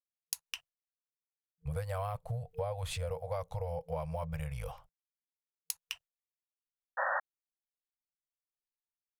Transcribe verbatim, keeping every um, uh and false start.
Mũthenya waku wa gũciarwo ũgakorwo wa mwambĩrĩrio.